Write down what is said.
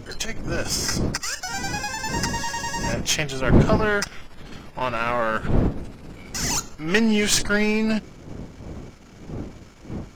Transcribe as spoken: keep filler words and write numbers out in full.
Or take this. And it changes our color on our menu screen.